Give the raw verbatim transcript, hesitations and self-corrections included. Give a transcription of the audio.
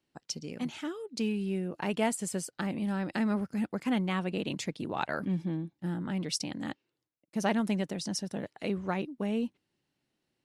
what to do. And how do you, I guess this is, I, you know, I'm, I'm a, we're, we're kind of navigating tricky water. Mm-hmm. Um, I understand that because I don't think that there's necessarily a right way